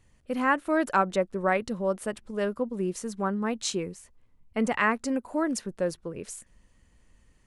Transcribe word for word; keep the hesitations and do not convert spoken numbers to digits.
It had for its object the right to hold such political beliefs as one might choose, and to act in accordance with those beliefs.